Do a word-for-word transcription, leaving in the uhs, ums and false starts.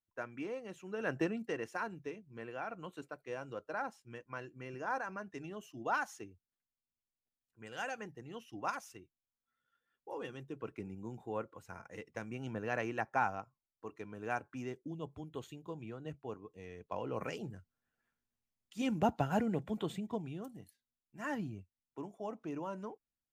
también es un delantero interesante. Melgar no se está quedando atrás. Melgar ha mantenido su base. Melgar ha mantenido su base. Obviamente porque ningún jugador, o sea, eh, también y Melgar ahí la caga, porque Melgar pide uno punto cinco millones por eh, Paolo Reina. ¿Quién va a pagar uno punto cinco millones? Nadie. Por un jugador peruano